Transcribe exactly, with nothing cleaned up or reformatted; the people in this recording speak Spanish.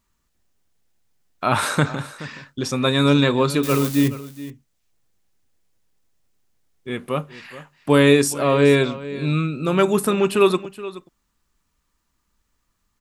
Ah, le están dañando el negocio, Karol G. Epa. Pues, a ver, mm, no me gustan mucho los documentales.